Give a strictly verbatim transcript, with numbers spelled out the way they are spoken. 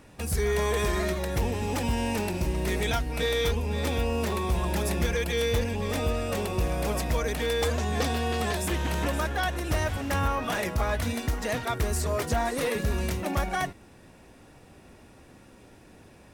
Èmi lákúnlé, mo ti gbére dé, mo ti kórè dé. No matter the level now, my body, jẹ́ ká fẹ́ sọ jayé yìí. No matter